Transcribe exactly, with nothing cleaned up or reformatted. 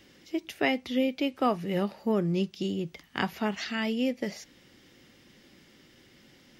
Sut fedri di gofio hwn i gyd a pharhau i ddysgu?